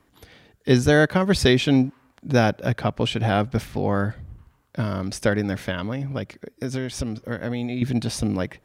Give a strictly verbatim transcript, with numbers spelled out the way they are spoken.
Is there a conversation that a couple should have before um, starting their family? Like, is there some, or I mean, even just some like